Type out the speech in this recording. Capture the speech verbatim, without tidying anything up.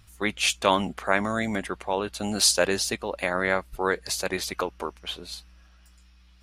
Bridgeton Primary Metropolitan Statistical Area for statistical purposes.